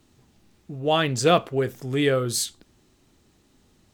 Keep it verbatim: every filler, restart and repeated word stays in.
winds up with Leo's